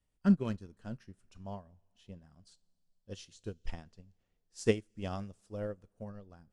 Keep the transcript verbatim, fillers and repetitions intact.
"I'm going to the country for tomorrow," she announced, as she stood panting, safe beyond the flare of the corner lamp